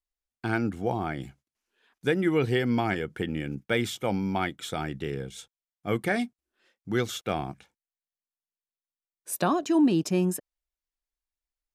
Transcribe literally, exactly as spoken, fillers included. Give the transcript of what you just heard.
and why. Then you will hear my opinion based on Mike's ideas. OK? We'll start. Start your meetings